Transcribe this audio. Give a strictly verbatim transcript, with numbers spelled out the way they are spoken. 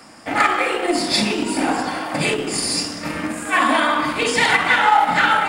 And my name is Jesus. Peace. Uh-huh. He said, I got all power